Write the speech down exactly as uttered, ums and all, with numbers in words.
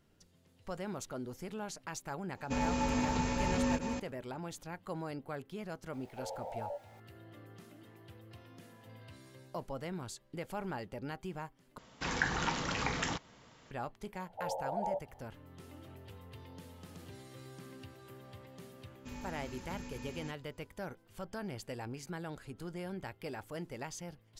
Podemos conducirlos hasta una cámara óptica que nos permite ver la muestra como en cualquier otro microscopio. O podemos, de forma alternativa, fibra óptica hasta un detector. Para evitar que lleguen al detector fotones de la misma longitud de onda que la fuente láser,